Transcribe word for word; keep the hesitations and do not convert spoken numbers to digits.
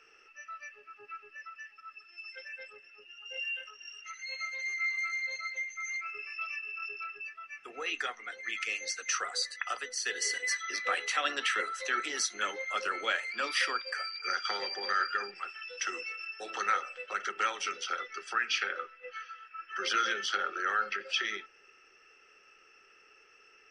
The way government regains the trust of its citizens is by telling the truth. There is no other way, no shortcut. And I call upon our government to open up like the Belgians have, the French have, Brazilians have, the Argentine.